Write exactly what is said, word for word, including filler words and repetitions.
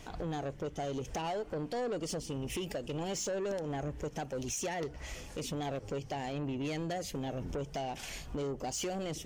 una respuesta del Estado, con todo lo que eso significa, que no es solo una respuesta policial, es una respuesta en vivienda, es una respuesta de educación, es